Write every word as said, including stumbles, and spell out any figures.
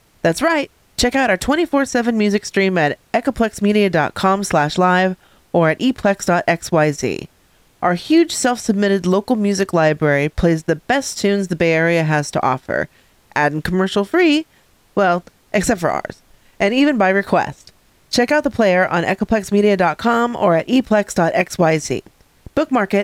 That's right. Check out our twenty-four seven music stream at echoplexmedia.com slash live or at eplex dot x y z. Our huge self-submitted local music library plays the best tunes the Bay Area has to offer, and commercial-free, well, except for ours, and even by request. Check out the player on echoplex media dot com or at eplex dot x y z. Bookmark it